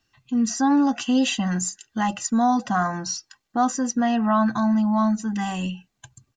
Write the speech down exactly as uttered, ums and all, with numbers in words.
In some locations, like small towns, buses may run only once a day.